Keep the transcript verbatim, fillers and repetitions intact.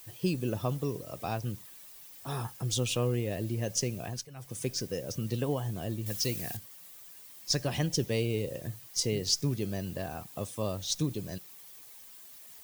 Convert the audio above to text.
helt vildt humble, og bare sådan, ah, I'm so sorry, og alle de her ting, og han skal nok få fikset det, og sådan, det lover han, og alle de her ting, og så går han tilbage øh, til studiemanden der, og får studiemanden